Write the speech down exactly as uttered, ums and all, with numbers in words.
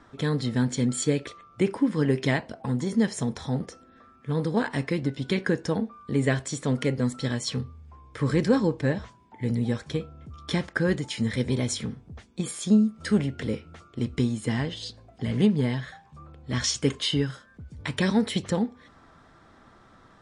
Les du vingtième siècle découvrent le Cap en mille neuf cent trente. L'endroit accueille depuis quelque temps les artistes en quête d'inspiration. Pour Edward Hopper, le New-Yorkais, Cap Cod est une révélation. Ici, tout lui plaît. Les paysages, la lumière, l'architecture. À quarante-huit ans,